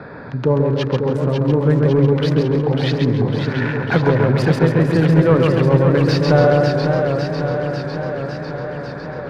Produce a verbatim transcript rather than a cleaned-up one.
dólar de exportação, noventa e oito por cento do combustível. Agora, mil seiscentos e setenta e seis milhões provavelmente está